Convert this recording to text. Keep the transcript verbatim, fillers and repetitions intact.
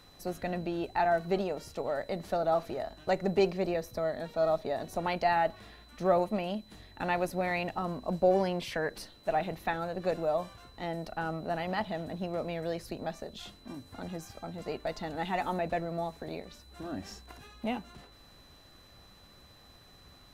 was going to be at our video store in Philadelphia, like the big video store in Philadelphia. And so my dad drove me, and I was wearing um, a bowling shirt that I had found at the Goodwill. And um, then I met him, and he wrote me a really sweet message mm. on his on his eight by ten, and I had it on my bedroom wall for years. Nice. Yeah.